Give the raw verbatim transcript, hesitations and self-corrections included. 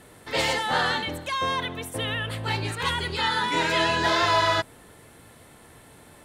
It's gotta be soon when you're resting your